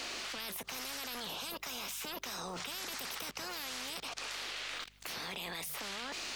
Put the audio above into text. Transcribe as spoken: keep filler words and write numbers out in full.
わずかながらに変化や進化を受け入れてきたとはいえ、これはそう